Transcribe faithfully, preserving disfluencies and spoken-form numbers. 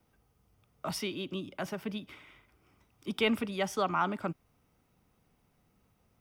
at se ind i. Altså fordi, igen, fordi jeg sidder meget med kon-